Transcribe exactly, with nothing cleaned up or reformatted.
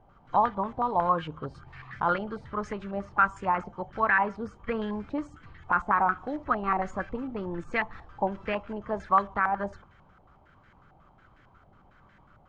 odontológicos. Além dos procedimentos faciais e corporais, os dentes passaram a acompanhar essa tendência com técnicas voltadas